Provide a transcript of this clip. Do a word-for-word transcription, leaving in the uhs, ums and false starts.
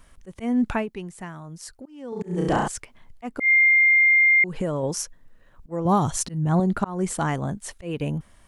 The thin piping sound squealed in the dusk. Echo hills were lost in melancholy silence, fading.